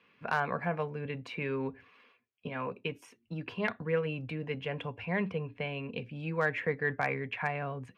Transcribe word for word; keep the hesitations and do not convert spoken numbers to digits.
um, or kind of alluded to, you know, it's, you can't really do the gentle parenting thing if you are triggered by your child's